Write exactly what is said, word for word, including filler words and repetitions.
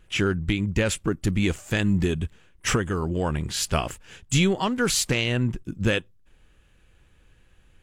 being desperate to be offended, trigger warning stuff. Do you understand that